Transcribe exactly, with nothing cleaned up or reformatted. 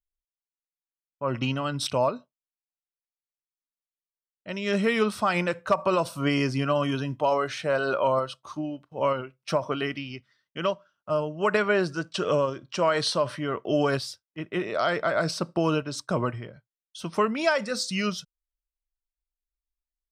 called Deno install. And you, here you'll find a couple of ways, you know, using PowerShell or Scoop or Chocolatey, you know, uh, whatever is the ch uh, choice of your O S, it, it, I, I suppose it is covered here. So for me, I just use